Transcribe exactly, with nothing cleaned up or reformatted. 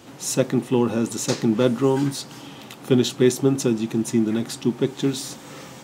Second floor has the second bedrooms, finished basements, as you can see in the next two pictures.